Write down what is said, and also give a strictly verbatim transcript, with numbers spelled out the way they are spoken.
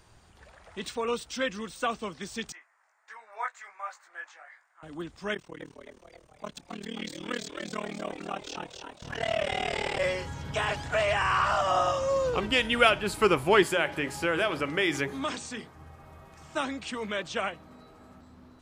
It follows trade routes south of the city. Do what you must, Medjay. I will pray for you. But please risk no more bloodshed. Please, get me out! I'm getting you out just for the voice acting, sir. That was amazing. Mercy. Thank you, Medjay.